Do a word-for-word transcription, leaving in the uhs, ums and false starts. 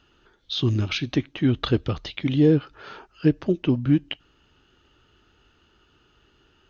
Son architecture très particulière répond au but